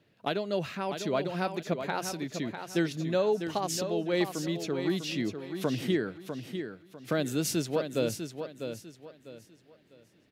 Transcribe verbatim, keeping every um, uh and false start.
I don't know how to. I don't have the capacity to. There's no possible way for me to reach you from here. Friends, this is what the